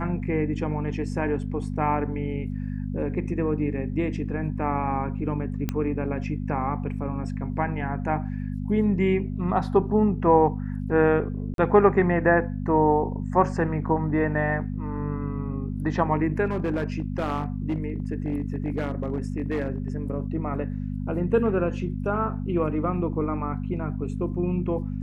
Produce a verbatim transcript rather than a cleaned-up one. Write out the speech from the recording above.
anche diciamo necessario spostarmi, eh, che ti devo dire, dieci trenta chilometri fuori dalla città per fare una scampagnata, quindi a sto punto eh, da quello che mi hai detto forse mi conviene mh, diciamo all'interno della città, dimmi se ti, se ti garba questa idea, se ti sembra ottimale, all'interno della città io arrivando con la macchina a questo punto